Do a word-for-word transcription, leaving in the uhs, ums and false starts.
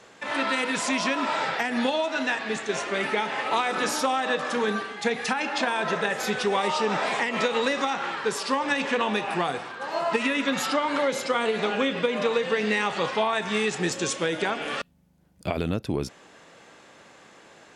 Their decision, and more than that, Mister Speaker, I have decided to, to take charge of that situation and deliver the strong economic growth, the even stronger Australia that we've been delivering now for five years, Mister Speaker. أعلنت وز...